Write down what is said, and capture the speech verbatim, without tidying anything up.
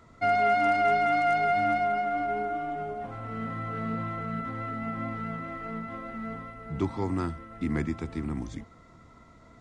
Duhovna i meditativna muzika.